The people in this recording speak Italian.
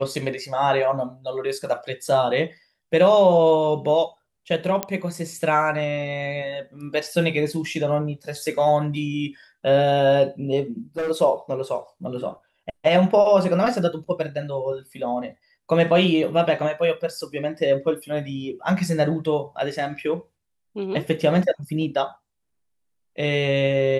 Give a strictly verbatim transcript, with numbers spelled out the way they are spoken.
posso immedesimare o non, non lo riesco ad apprezzare, però, boh, c'è troppe cose strane, persone che resuscitano ogni tre secondi, eh, eh, non lo so, non lo so, non lo so. È un po', secondo me si è andato un po' perdendo il filone. Come poi, vabbè, come poi ho perso ovviamente un po' il filone di, anche se Naruto, ad esempio, Mhm. effettivamente è finita.